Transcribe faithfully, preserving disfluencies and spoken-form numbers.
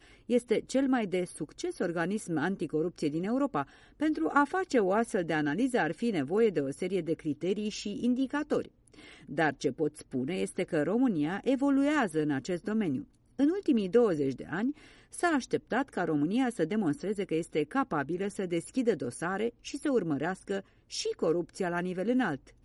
Este cel mai de succes organism anticorupție din Europa. Pentru a face o astfel de analiză ar fi nevoie de o serie de criterii și indicatori. Dar ce pot spune este că România evoluează în acest domeniu. În ultimii douăzeci de ani s-a așteptat ca România să demonstreze că este capabilă să deschidă dosare și să urmărească și corupția la nivel înalt.